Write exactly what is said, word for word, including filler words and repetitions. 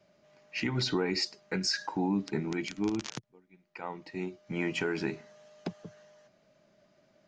She was raised and schooled in Ridgewood, Bergen County, New Jersey.